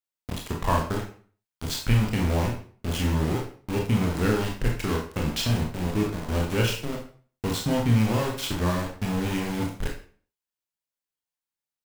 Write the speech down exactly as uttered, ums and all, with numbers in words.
Mister Parker, this pink and white, as you were looking the very picture of content and good digestion, was smoking a large cigar and reading a newspaper.